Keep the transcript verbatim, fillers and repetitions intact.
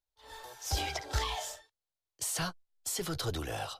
Sud Presse. Ça, c'est votre douleur.